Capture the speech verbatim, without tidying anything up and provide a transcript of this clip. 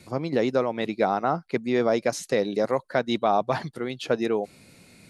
famiglia italo-americana che viveva ai Castelli a Rocca di Papa in provincia di Roma.